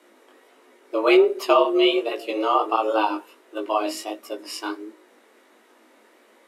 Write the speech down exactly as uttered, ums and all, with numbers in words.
"The wind told me that you know about love," the boy said to the sun.